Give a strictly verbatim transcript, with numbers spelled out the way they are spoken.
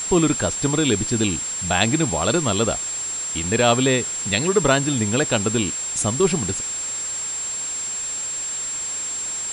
പോലൊരു കസ്റ്റമറെ ലഭിച്ചതിൽ ബാങ്കിന് വളരെ നല്ലതാ. ഇന്ന് രാവിലെ ഞങ്ങളുടെ ബ്രാഞ്ചിൽ നിങ്ങളെ കണ്ടതിൽ സന്തോഷമുണ്ട് സർ.